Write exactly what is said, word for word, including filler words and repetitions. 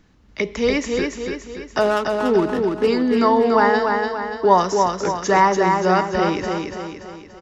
It is a good thing no one was a drag the place.